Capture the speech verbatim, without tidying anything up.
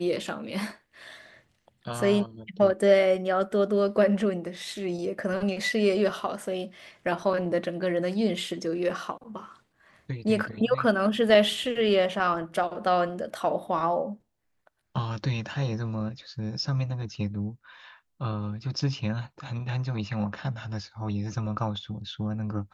业上面。所以以啊，后对你要多多关注你的事业，可能你事业越好，所以然后你的整个人的运势就越好吧。你也可对对对，那你有可能是在事业上找到你的桃花哦。啊，对，他也这么，就是上面那个解读，呃，就之前很很久以前我看他的时候也是这么告诉我说那个。